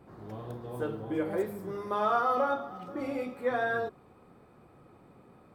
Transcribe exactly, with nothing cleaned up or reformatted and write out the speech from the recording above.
سبح اسم ربك